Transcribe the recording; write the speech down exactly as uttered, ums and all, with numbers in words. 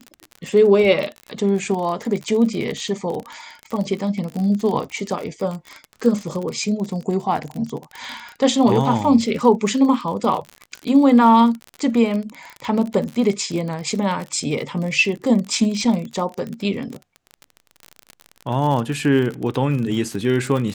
所以我也就是说特别纠结，是否放弃当前的工作，去找一份更符合我心目中规划的工作。但是呢，我又怕放弃以后不是那么好找，因为呢，这边他们本地的企业呢，西班牙企业他们是更倾向于招本地人的。哦，就是我懂你的意思，就是说你